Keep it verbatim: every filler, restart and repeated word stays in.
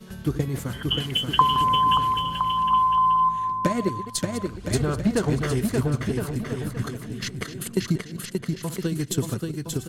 Tugenifah, Tugenifah, Beide, beide, beide, wiederum, wiederum, die Aufträge zu Verträge zu